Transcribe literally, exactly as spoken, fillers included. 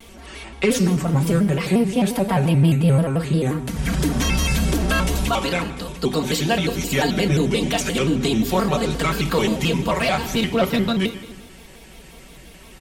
Es una información de la Agencia Estatal de Meteorología. Adelanto, tu concesionario oficial B M W en Castellón te informa del tráfico en tiempo real. Circulación continua.